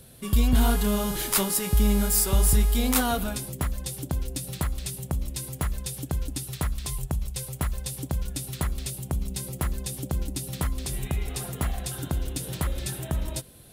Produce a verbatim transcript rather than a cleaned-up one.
Seeking her door, soul seeking a soul seeking lover.